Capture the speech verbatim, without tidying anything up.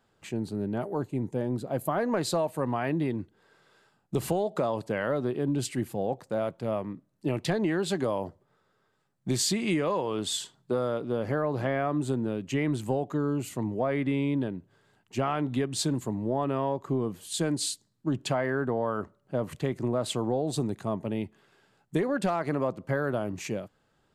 and the networking things, I find myself reminding the folk out there, the industry folk, that, um, you know, ten years ago, the C E Os, the, the Harold Hams and the James Volkers from Whiting and John Gibson from One Oak, who have since retired or have taken lesser roles in the company, they were talking about the paradigm shift.